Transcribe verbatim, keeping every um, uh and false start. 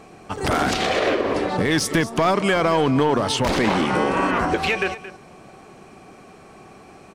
Este par le hará honor a su apellido. Defiende.